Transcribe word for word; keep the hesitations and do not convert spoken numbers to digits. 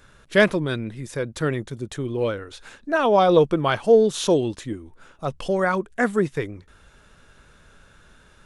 "Gentlemen," he said, turning to the two lawyers, "now I'll open my whole soul to you. I'll pour out everything."